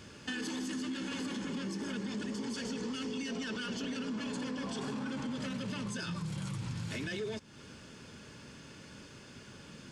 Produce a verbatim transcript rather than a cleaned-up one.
Ägnar Johansson